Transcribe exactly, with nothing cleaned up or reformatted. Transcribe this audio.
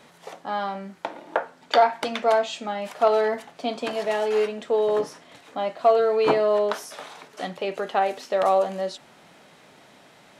um, drafting brush, my color tinting evaluating tools, my color wheels, and paper types. They're all in this.